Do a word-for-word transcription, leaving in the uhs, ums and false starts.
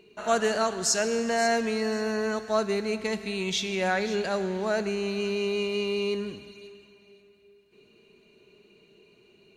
قد أرسلنا من قبلك في شيع الأولين